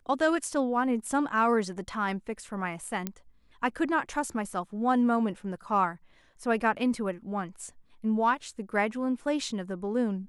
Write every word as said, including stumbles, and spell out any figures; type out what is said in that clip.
Although it still wanted some hours of the time fixed for my ascent, I could not trust myself one moment from the car, so I got into it at once, and watched the gradual inflation of the balloon.